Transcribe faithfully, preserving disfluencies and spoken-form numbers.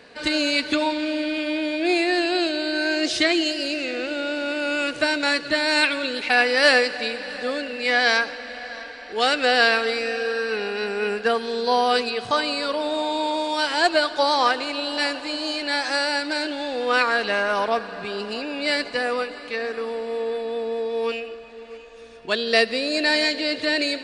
أوتيتم من شيء فمتاع الحياة الدنيا وما عند الله خير وأبقى للذين آمنوا وعلى ربهم يتوكلون والذين يجتنبون